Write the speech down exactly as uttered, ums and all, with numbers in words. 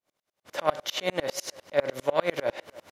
Tá cinnis ar mháire